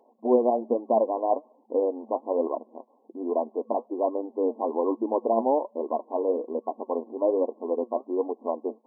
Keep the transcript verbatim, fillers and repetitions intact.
pueda intentar ganar en casa del Barça. Y durante prácticamente, salvo el último tramo, el Barça le, le pasa por encima y debe resolver el partido mucho antes